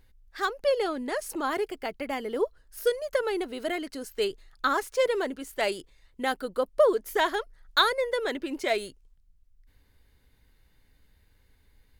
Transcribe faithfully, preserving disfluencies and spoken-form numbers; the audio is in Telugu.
హంపీలో ఉన్న స్మారక కట్టడాలలో సున్నితమైన వివరాలు చూస్తే ఆశ్చర్యమనిపిస్తాయి, నాకు గొప్ప ఉత్సాహం, ఆనందం అనిపించాయి.